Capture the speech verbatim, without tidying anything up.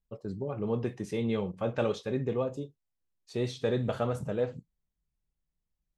اسبوع لمده تسعين يوم. فانت لو اشتريت دلوقتي، شيء اشتريت ب خمس تلاف،